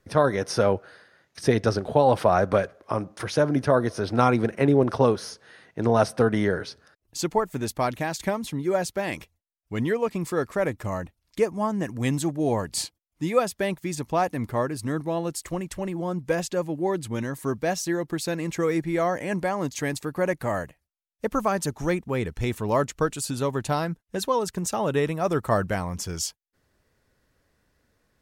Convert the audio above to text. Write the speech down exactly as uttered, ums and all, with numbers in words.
targets. So you could say it doesn't qualify, but on for seventy targets, there's not even anyone close in the last thirty years. Support for this podcast comes from U S. Bank. When you're looking for a credit card, get one that wins awards. The U S. Bank Visa Platinum Card is NerdWallet's twenty twenty-one Best of Awards winner for Best zero percent Intro A P R and Balance Transfer Credit Card. It provides a great way to pay for large purchases over time, as well as consolidating other card balances.